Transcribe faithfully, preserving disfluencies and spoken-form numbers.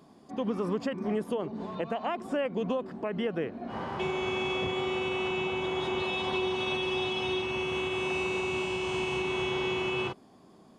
Чтобы зазвучать в унисон. Это акция «Гудок Победы».